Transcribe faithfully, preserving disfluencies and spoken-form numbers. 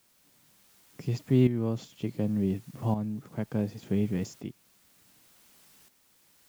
Crispy Roasted Chicken with Prawn Crackers is very tasty